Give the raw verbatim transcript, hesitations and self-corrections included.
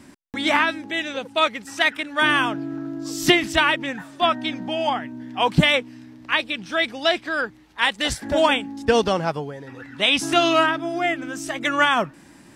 We haven't been to the fucking second round since I've been fucking born, okay? I can drink liquor at this point. Still don't have a win in it. They still don't have a win in the second round.